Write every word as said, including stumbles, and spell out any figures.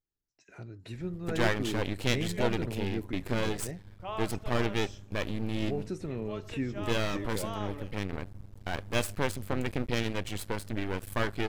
the dragon shot, you can't just go to the cave because there's a part of it that you need the person from the companion with. Alright, that's the person from the companion that you're supposed to be with, Farkus.